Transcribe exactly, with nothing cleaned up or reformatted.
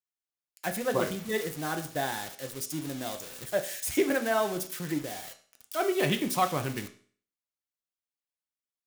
I feel like but, what he did is not as bad as what Stephen Amell did. Stephen Amell was pretty bad. I mean, yeah, he can talk about him being